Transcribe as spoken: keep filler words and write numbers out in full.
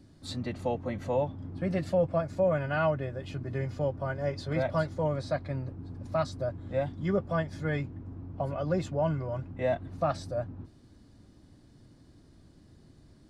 And did four point four. So he did four point four in an Audi that should be doing four point eight. So Correct. He's zero point four of a second faster. Yeah. You were zero point three on at least one run. Yeah. Faster.